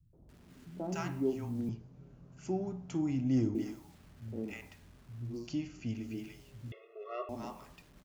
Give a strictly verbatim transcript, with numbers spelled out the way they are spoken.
Tan Yeok Nee, Foo Tui Liew, and Zulkifli Mohammed.